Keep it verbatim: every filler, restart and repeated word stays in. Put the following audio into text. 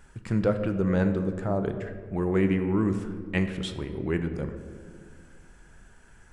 He conducted the men to the cottage, where Lady Ruth anxiously awaited them.